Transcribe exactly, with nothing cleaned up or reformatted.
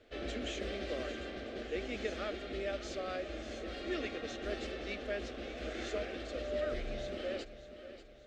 Two shooting guards. They can get hot from the outside. It's really going to stretch the defense and result in some very easy baskets.